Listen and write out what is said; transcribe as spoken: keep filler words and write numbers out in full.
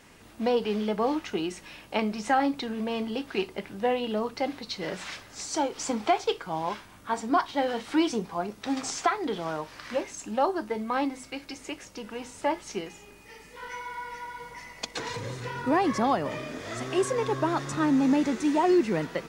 made in laboratories and designed to remain liquid at very low temperatures. So synthetic oil has a much lower freezing point than standard oil? Yes, lower than minus fifty-six degrees Celsius. Great oil. So isn't it about time they made a deodorant that